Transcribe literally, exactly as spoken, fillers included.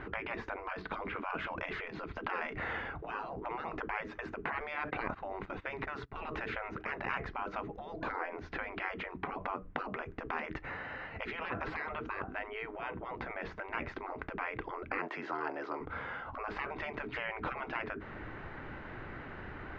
The biggest and most controversial issues of the day. Well, Among Debates is the premier platform for thinkers, politicians and experts of all kinds to engage in proper public debate. If you like the sound of that, then you won't want to miss the next month debate on anti-Zionism. On the seventeenth of June, commentator...